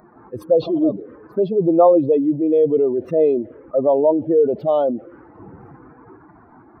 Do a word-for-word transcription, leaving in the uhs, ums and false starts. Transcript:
especially with, especially with the knowledge that you've been able to retain over a long period of time.